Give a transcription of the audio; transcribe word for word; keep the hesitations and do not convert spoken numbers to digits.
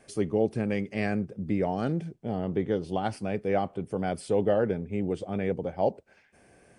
goaltending and beyond, uh, because last night they opted for Matt Sogard and he was unable to help.